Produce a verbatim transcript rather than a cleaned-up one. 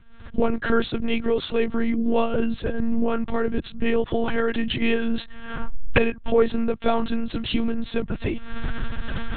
One curse of Negro slavery was, and one part of its baleful heritage is, that it poisoned the fountains of human sympathy.